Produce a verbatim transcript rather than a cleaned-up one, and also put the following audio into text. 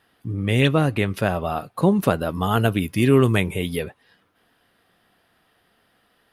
މޭވާ ގެންފައިވާ ކޮންފަދަ މާނަވީ ދިރިއުޅުމެއް ހެއްޔެވެ؟